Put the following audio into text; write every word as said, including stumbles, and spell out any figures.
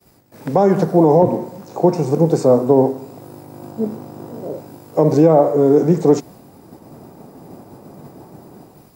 Маю таку нагоду, хочу звернутися до Андрія Вікторовича.